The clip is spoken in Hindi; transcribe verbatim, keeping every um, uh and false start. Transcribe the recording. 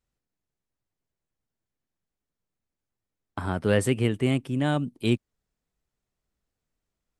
हाँ, तो ऐसे खेलते हैं कि ना एक